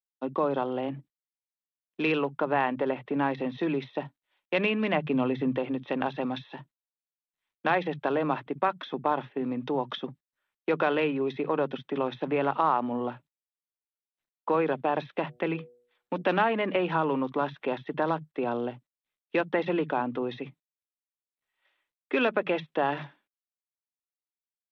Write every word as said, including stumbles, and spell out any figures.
koiralleen. Lillukka vääntelehti naisen sylissä, ja niin minäkin olisin tehnyt sen asemassa. Naisesta lemahti paksu parfyymin tuoksu, joka leijuisi odotustiloissa vielä aamulla. Koira pärskähteli, mutta nainen ei halunnut laskea sitä lattialle, jottei se likaantuisi. Kylläpä kestää.